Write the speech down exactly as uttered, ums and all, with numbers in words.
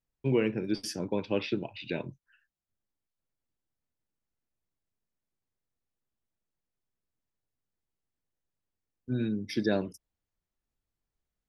中国人可能就喜欢逛超市嘛，是这样子。嗯，是这样子。